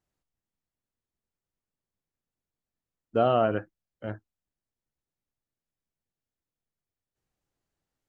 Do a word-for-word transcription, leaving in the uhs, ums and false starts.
Da hora. É.